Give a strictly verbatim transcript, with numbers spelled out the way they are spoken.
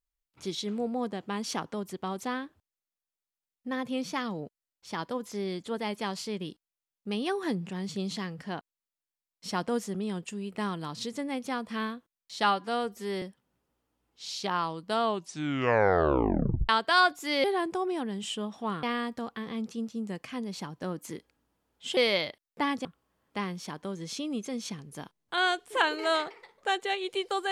只是默默地帮小豆子包扎。那天下午，小豆子坐在教室里，没有很专心上课。小豆子没有注意到老师正在叫他小豆子，小豆子小豆子。虽然都没有人说话，大家都安安静静地看着小豆子。是大家，但小豆子心里正想着：啊，惨了，大家一定都在